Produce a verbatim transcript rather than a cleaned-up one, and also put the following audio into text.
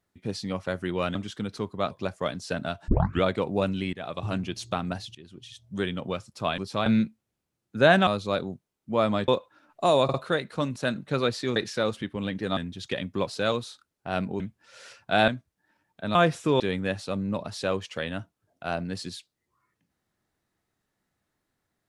pissing off everyone. I'm just going to talk about left, right, and center. I got one lead out of a hundred spam messages, which is really not worth the time. The time. Then I was like, well, why am I? Oh, I'll create content because I see all the salespeople on LinkedIn and just getting blocked sales. Um, um, and I thought doing this, I'm not a sales trainer. Um, this is